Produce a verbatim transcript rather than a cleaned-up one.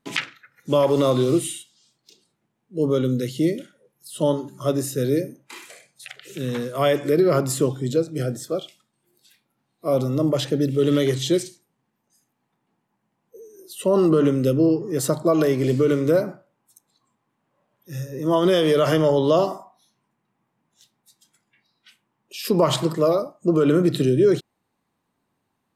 babını alıyoruz. Bu bölümdeki son hadisleri, e, ayetleri ve hadisi okuyacağız. Bir hadis var. Ardından başka bir bölüme geçeceğiz. Son bölümde, bu yasaklarla ilgili bölümde e, İmam Nevevi rahimahullah şu başlıkla bu bölümü bitiriyor. Diyor ki